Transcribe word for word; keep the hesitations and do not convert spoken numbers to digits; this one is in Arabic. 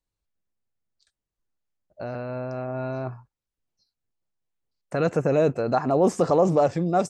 آه... تلاتة تلاتة. ده احنا بص خلاص بقى في منافسة